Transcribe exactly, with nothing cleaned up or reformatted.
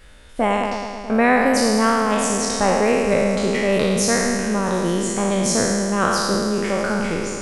Fact: Americans were not licensed by Great Britain to trade in certain commodities and in certain amounts with neutral countries.